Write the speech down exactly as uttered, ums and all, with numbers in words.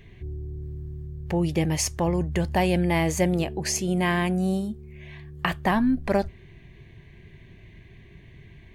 Půjdeme spolu do tajemné země usínání a tam pro